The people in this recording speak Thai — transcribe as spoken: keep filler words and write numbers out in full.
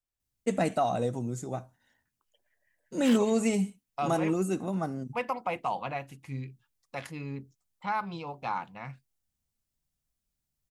ได้ไปต่อเลยผมรู้สึกว่าไม่รู้สิเออไม่มันรู้สึกว่ามันไม่ต้องไปต่อก็ได้แต่คือแต่คือถ้ามีโอกาสนะ